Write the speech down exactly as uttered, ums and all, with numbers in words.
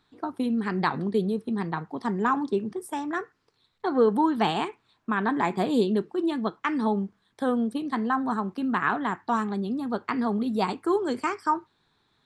Có phim hành động thì như phim hành động của Thành Long chị cũng thích xem lắm. Nó vừa vui vẻ mà nó lại thể hiện được cái nhân vật anh hùng. Thường phim Thành Long và Hồng Kim Bảo là toàn là những nhân vật anh hùng đi giải cứu người khác không.